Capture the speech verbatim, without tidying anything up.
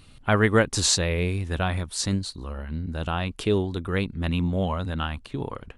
I regret to say that I have since learned that I killed a great many more than I cured.